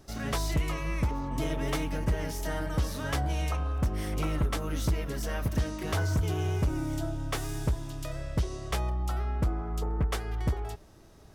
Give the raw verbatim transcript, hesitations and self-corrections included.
Спроси, не бери, когда я стану звонить, или будешь себя завтра казнить.